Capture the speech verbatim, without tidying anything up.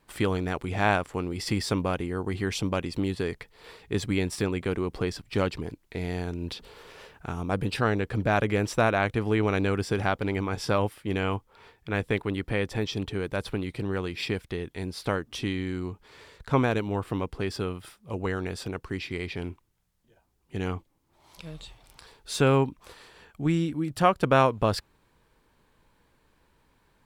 feeling that we have when we see somebody or we hear somebody's music is we instantly go to a place of judgment. And um, I've been trying to combat against that actively when I notice it happening in myself, you know, and I think when you pay attention to it, that's when you can really shift it and start to come at it more from a place of awareness and appreciation, yeah. you know. Good. So we we talked about busking.